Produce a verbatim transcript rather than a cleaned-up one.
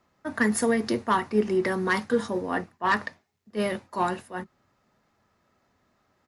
Former Conservative Party leader Michael Howard backed their call for